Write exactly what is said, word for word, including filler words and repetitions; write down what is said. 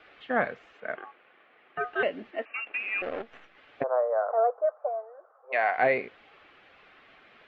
Trust. So. Good. That's cool. And I, um, I like your pins. Yeah, I